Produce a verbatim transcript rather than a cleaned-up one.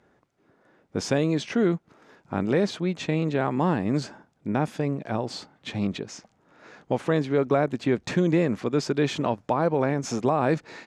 The saying is true, unless we change our minds, nothing else changes. Well, friends, we are glad that you have tuned in for this edition of Bible Answers Live.